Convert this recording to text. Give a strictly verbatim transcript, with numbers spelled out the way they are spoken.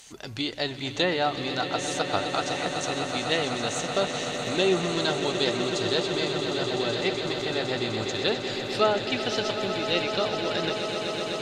بالبداية من الصفر، أتحدث عن البداية من الصفر. ما يهمنا هو بيع المنتجات، ما يهمنا هو الربح من خلال هذه المنتجات. فكيف ستقوم بذلك؟ هو أنك